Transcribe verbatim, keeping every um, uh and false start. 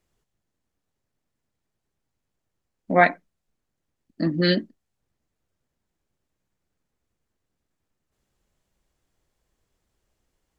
Ouais. Mhm.